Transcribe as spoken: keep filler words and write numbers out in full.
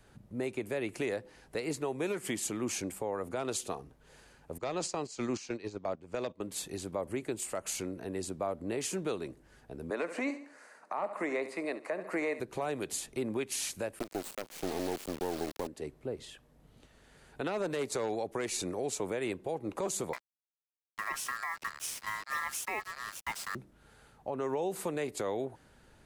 make it very clear, there is no military solution for Afghanistan. Afghanistan's solution is about development, is about reconstruction, and is about nation building. And the military are creating and can create the climate in which that reconstruction and nation building can take place. Another NATO operation, also very important, Kosovo. On a role for NATO